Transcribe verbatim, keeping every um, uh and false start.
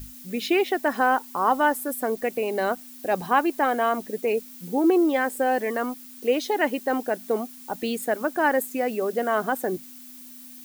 विशेषतः आवाससङ्कटेन प्रभावितानां कृते भूमिन्यास ऋणं क्लेशरहितं कर्तुम् अपि सर्वकारस्य योजनाः सन्ति।